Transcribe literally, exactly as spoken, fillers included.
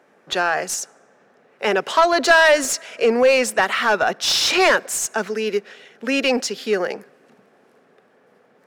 apologize. And apologize in ways that have a chance of lead, leading to healing.